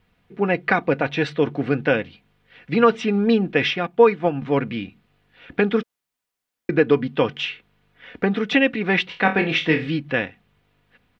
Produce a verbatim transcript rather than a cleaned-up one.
Pune capăt acestor cuvântări. Vino-ți în minte și apoi vom vorbi. Pentru ce de dobitoci? Pentru ce ne privești ca pe niște vite?